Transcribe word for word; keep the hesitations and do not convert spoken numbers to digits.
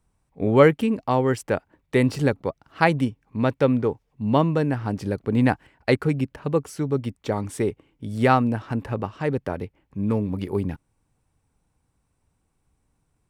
Working ꯑꯥꯋꯔꯁꯇ ꯇꯦꯟꯁꯤꯜꯂꯛꯄ ꯍꯥꯏꯗꯤ ꯃꯇꯝꯗꯣ ꯃꯝꯕꯅ ꯍꯥꯟꯖꯤꯜꯂꯛꯄꯅꯤꯅ ꯑꯩꯈꯣꯏꯒꯤ ꯊꯕꯛ ꯁꯨꯕꯒꯤ ꯆꯥꯡꯁꯦ ꯌꯥꯝꯅ ꯍꯟꯊꯕ ꯍꯥꯏꯕ ꯇꯥꯔꯦ ꯅꯣꯡꯃꯒꯤ ꯑꯣꯏꯅ꯫